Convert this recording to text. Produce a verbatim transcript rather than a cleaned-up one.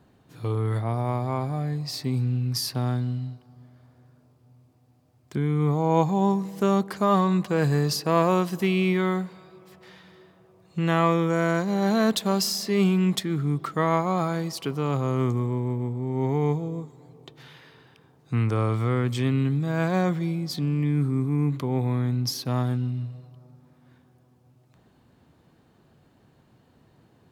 The rising sun, through all the compass of the earth, now let us sing to Christ the Lord, the Virgin Mary's newborn Son.